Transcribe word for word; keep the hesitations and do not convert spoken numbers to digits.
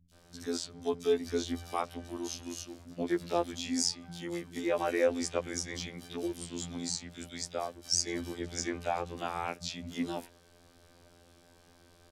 Botânicas de Mato Grosso do Sul. O deputado disse que o I P amarelo está presente em todos os municípios do estado, sendo representado na arte e na